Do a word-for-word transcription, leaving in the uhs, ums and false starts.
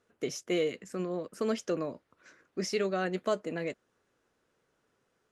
てして、そのその人の後ろ側にパッて投げ